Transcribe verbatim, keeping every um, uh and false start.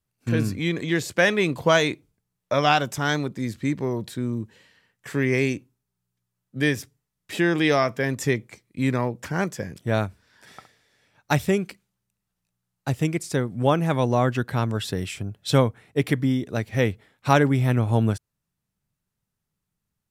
Because mm. you, you're spending quite a lot of time with these people to create this purely authentic, you know, content. Yeah. I think I think it's to, one, have a larger conversation. So it could be like, hey, how do we handle homelessness?